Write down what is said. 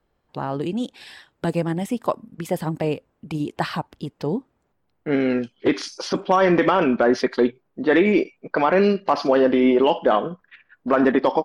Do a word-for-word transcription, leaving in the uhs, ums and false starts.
lalu. Ini bagaimana sih kok bisa sampai di tahap itu? Hmm, it's supply and demand basically. Jadi kemarin pas semuanya di lockdown, belanja di toko